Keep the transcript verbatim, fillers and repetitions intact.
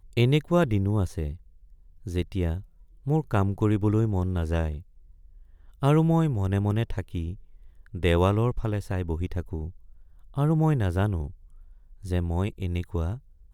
এনেকুৱা দিনো আছে যেতিয়া মোৰ কাম কৰিবলৈ মন নাযায় আৰু মই মনে মনে থাকি দেৱালৰ ফালে চাই বহি থাকোঁ আৰু মই নাজানো যে মই এনেকুৱা